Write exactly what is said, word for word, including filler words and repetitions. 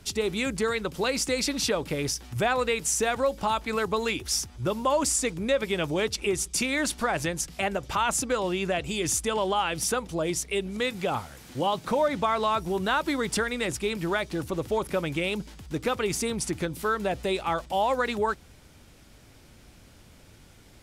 which debuted during the PlayStation Showcase, validates several popular beliefs, the most significant of which is Tyr's presence and the possibility that he is still alive someplace in Midgard. While Cory Barlog will not be returning as game director for the forthcoming game, the company seems to confirm that they are already working